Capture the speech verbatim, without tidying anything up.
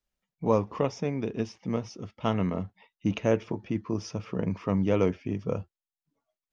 While crossing the Isthmus of Panama, he cared for people suffering from yellow fever.